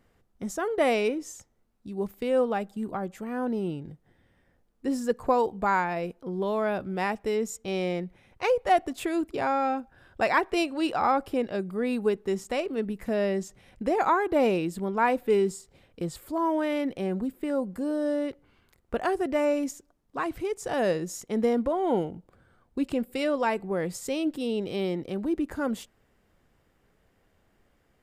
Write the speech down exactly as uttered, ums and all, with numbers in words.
And some days you will feel like you are drowning. This is a quote by Laura Mathis, and ain't that the truth, y'all? Like, I think we all can agree with this statement, because there are days when life is is flowing and we feel good, but other days life hits us and then boom, we can feel like we're sinking and, and we become sh-